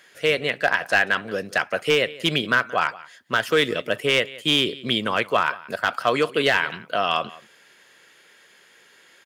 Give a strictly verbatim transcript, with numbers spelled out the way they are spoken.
ประเทศเนี่ยก็อาจจะนำเงินจากประเทศที่มีมากกว่ามาช่วยเหลือประเทศที่มีน้อยกว่านะครับเขายกตัวอย่างเอ่อ